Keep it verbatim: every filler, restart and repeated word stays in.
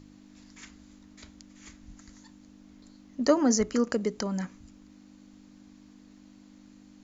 дом из опилкобетона